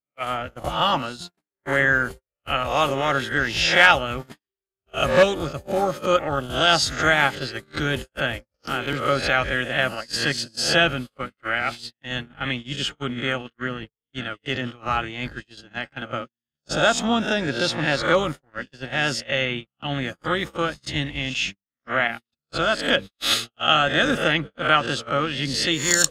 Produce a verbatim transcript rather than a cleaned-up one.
uh, the Bahamas, where uh, a lot of the water is very shallow, a boat with a four foot or less draft is a good thing. Uh, there's boats out there that have like six and seven foot drafts, and I mean, you just wouldn't be able to really, you know, get into a lot of the anchorages in that kind of boat. So that's one thing that this one has going for it, is it has a only a three foot, ten inch draft. So that's good. Uh, the other thing about this boat, as you can see here,